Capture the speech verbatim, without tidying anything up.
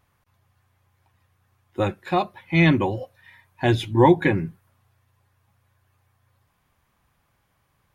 The cup handle has broken.